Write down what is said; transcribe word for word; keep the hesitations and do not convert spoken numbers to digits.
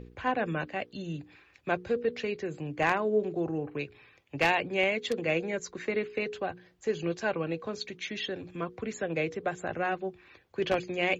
pharamaka iyi maperpetrators ngaongororwe nyaya yacho ngainyatsokuferefetwa sezvinotaurwa neconstitution. Mapurisa ngaite basa ravo kuitira kuti nyaya